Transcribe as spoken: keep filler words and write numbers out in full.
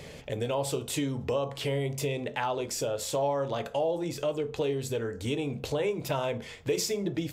And then also too, Bub Carrington, Alex uh, Sarr, like all these other players that are getting playing time, they seem to be